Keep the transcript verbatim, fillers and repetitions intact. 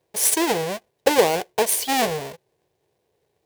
assume or assume.